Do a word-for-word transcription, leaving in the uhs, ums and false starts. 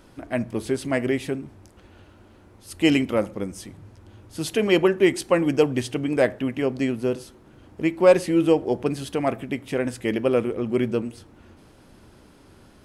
and process migration, scaling transparency. System able to expand without disturbing the activity of the users, requires use of open system architecture and scalable algorithms,